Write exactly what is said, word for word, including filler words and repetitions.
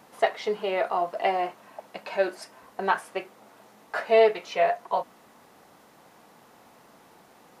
section here of a, a coat, and that's the curvature of